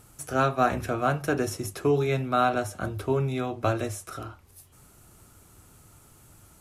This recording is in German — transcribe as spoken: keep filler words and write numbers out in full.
Balestra war ein Verwandter des Historienmalers Antonio Balestra.